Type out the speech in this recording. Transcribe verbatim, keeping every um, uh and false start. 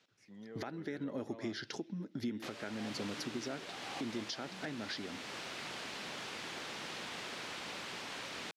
Wann werden europäische Truppen, wie im vergangenen Sommer zugesagt, in den Tschad einmarschieren?